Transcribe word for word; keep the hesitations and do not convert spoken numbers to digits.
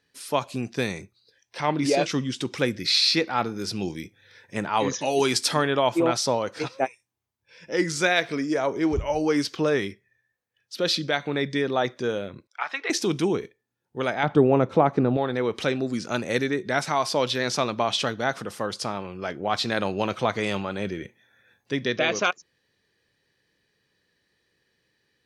fucking thing. Comedy yep. Central used to play the shit out of this movie, and I would always turn it off when I saw it. Exactly, yeah, it would always play, especially back when they did like the. I think they still do it. Where like after one o'clock in the morning, they would play movies unedited. That's how I saw Jay and Silent Bob Strike Back for the first time. I'm like watching that on one o'clock a m unedited. I think that that's would... how.